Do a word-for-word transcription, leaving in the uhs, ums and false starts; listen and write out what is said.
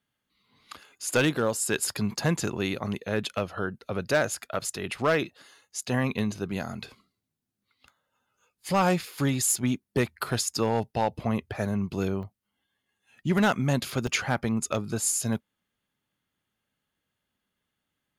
Study girl sits contentedly on the edge of her of a desk upstage right, staring into the beyond. Fly free, sweet big crystal, ballpoint pen and blue. You were not meant for the trappings of this cynical